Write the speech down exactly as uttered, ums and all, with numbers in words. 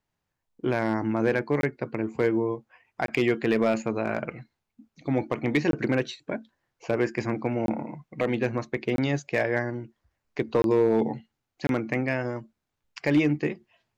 la madera correcta para el fuego, aquello que le vas a dar, como para que empiece la primera chispa, sabes que son como ramitas más pequeñas que hagan que todo se mantenga caliente